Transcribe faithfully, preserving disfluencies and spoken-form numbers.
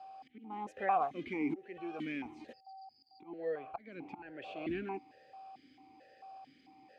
three miles per hour. Okay, who can do the math? Don't worry, I got a time machine in it.